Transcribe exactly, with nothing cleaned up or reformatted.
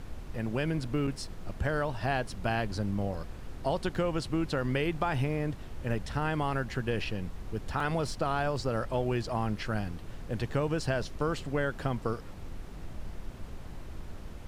and women's boots, apparel, hats, bags, and more. Alta-Covas boots are made by hand in a time-honored tradition with timeless styles that are always on trend. And Tecovas has first wear comfort